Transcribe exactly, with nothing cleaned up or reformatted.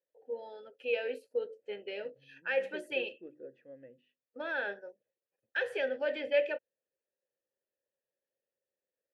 com no que eu escuto, entendeu? Aí, tipo assim... O que você escuta ultimamente? Mano, assim, eu não vou dizer que eu